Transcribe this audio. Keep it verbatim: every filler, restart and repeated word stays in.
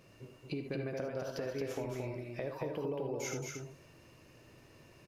είπε με τρανταχτερή φωνή, «έχω το λόγο σου».